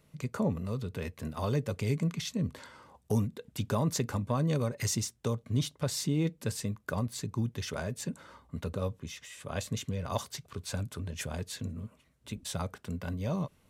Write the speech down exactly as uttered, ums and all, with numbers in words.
gekommen, oder? Da hätten alle dagegen gestimmt. Und die ganze Kampagne war, es ist dort nicht passiert, das sind ganze gute Schweizer. Und da gab es, ich weiß nicht mehr, achtzig Prozent von den Schweizern, die sagten dann ja.